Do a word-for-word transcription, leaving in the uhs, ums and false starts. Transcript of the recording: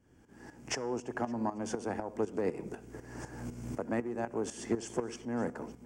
chose to come among us as a helpless babe. But maybe that was his first miracle.